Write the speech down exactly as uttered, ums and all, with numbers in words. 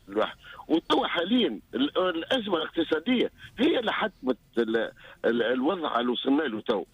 وتوا حاليا الازمه الاقتصاديه هي اللي حتمت الوضع اللي وصلنا له تو.